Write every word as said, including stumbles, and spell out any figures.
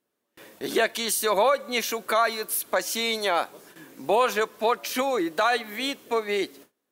які сьогодні шукають спасіння. Боже, почуй, дай відповідь